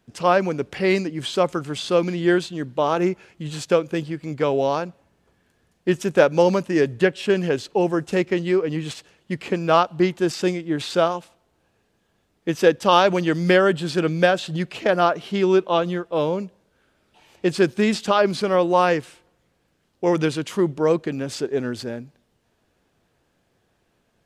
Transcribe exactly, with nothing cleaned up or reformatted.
A time when the pain that you've suffered for so many years in your body, you just don't think you can go on. It's at that moment the addiction has overtaken you and you just, you cannot beat this thing at yourself. It's that time when your marriage is in a mess and you cannot heal it on your own. It's at these times in our life where there's a true brokenness that enters in.